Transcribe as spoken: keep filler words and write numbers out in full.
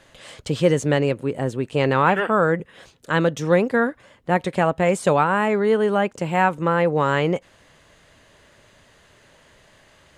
to hit as many of we, as we can. Now, I've sure. heard, I'm a drinker, Doctor Calapay, so I really like to have my wine.